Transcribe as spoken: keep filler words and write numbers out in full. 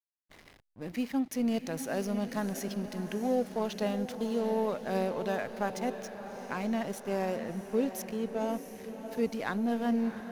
Wie funktioniert das? Also man kann es sich mit dem Duo vorstellen, Trio äh, oder Quartett. Einer ist der Impulsgeber für die anderen.